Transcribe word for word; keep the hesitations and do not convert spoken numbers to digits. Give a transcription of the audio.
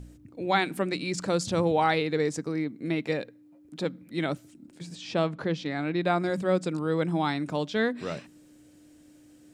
went from the East Coast to Hawaii to basically make it to, you know, th- shove Christianity down their throats and ruin Hawaiian culture. Right.